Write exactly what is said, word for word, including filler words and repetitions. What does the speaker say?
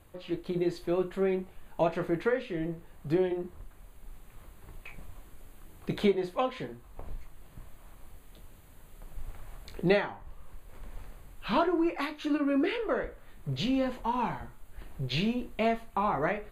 Your kidneys filtering, ultrafiltration during the kidneys function. Now, how do we actually remember G F R? G F R, right?